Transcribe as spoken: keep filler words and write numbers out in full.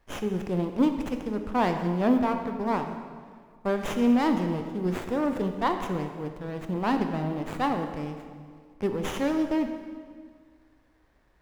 she was getting any particular prize in young Doctor Bly, or if she imagined that he was still as infatuated with her as he might have been in his salad days, it was surely their